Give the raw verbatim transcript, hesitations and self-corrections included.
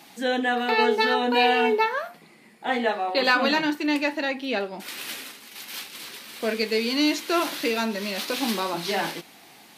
Zona, vamos, zona. Ay, la vamos. Que la abuela nos tiene que hacer aquí algo. Porque te viene esto gigante. Mira, estos son babas. Ya.